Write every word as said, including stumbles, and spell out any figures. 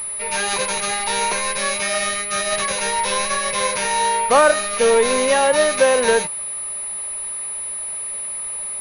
Corto y